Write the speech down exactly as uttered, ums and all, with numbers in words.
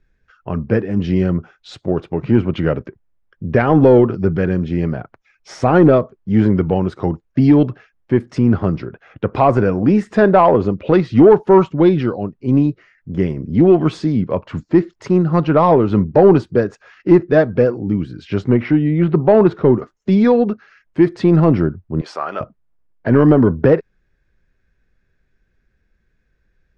on BetMGM Sportsbook. Here's what you got to do. Download the BetMGM app. Sign up using the bonus code field fifteen hundred. Deposit at least ten dollars and place your first wager on any game. You will receive up to fifteen hundred dollars in bonus bets if that bet loses. Just make sure you use the bonus code field fifteen hundred when you sign up. And remember, bet